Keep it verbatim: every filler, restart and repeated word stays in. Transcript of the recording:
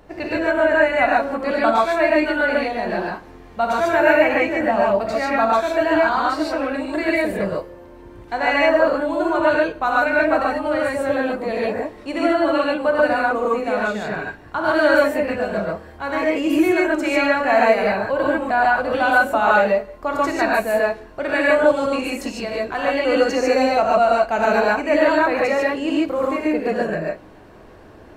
കിട്ടുന്നത് കുട്ടികൾ ഭക്ഷണം കഴിക്കുന്നതല്ല, ഭക്ഷണം കഴിക്കുന്നുണ്ടാവും, പക്ഷെ ഭക്ഷണത്തിന് ആവശ്യമുള്ള ഇൻഗ്രീഡിയൻസ് ഉണ്ടോ? അതായത് ഒരു മൂന്ന് മുതൽ പന്ത്രണ്ട് പതിമൂന്ന് വയസ്സുള്ള കുട്ടികൾക്ക് ഇരുപത് മുതൽ മുപ്പത് ഗ്രാം പ്രോട്ടീൻ ആവശ്യമാണ്. അതൊരു ദിവസം കിട്ടുന്നുണ്ടോ? അത് ഈസിലി ചെയ്യാൻ കാര്യമാണ്. ഒരു മുട്ട, ഒരു ഗ്ലാസ് പാല്, കുറച്ച് നട്ട്സ്, ഒരു രണ്ട് മൂന്ന് പീസ് ചിക്കൻ, അല്ലെങ്കിൽ ഒരു ചെറിയ കപ്പ് കടല, ഇതെല്ലാം കഴിച്ചാൽ ഈ പ്രോട്ടീൻ കിട്ടുന്നുണ്ട്.